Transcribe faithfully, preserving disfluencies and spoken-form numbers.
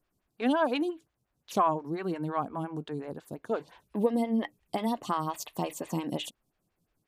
You know, any child really in their right mind would do that if they could. Women in our past face the same issue.